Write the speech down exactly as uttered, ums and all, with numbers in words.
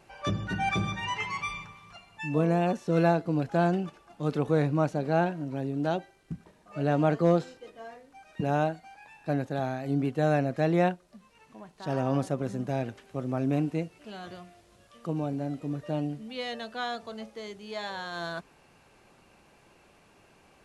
Buenas, hola, ¿cómo están? Otro jueves más acá en Radio UNDAP. Hola Marcos. ¿Qué tal? Hola, acá nuestra invitada Natalia. ¿Cómo están? Ya la vamos a presentar formalmente. Claro. ¿Cómo andan? ¿Cómo están? Bien, acá con este día